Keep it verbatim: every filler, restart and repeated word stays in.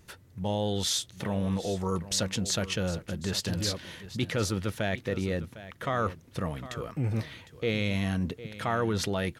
balls thrown over such and such a, a distance yep. because of the fact that he had Carr throwing to him. Mm-hmm. And Carr was like,